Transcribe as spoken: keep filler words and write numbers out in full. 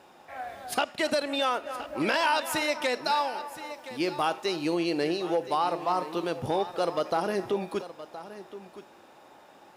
सबके दरमियान। मैं आपसे ये कहता हूँ, ये बातें यूं ही नहीं, वो बार बार तुम्हें भौंक कर बता रहे हैं तुम कुछ बता रहे हैं तुम कुछ